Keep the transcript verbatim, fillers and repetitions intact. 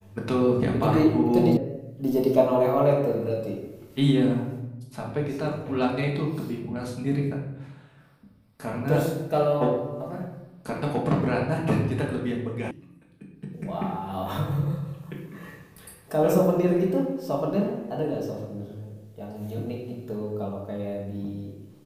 Betul, kayak Itu di, itu di, paku. dijadikan oleh-oleh tuh berarti. Iya, sampai kita pulangnya itu kebingungan sendiri kan. Karena Terus kalau apa? karena koper berantakan dan kita kelebihan bagasi. Wow. Kalau souvenir gitu, souvenir ada nggak souvenir yang unik gitu kalau kayak di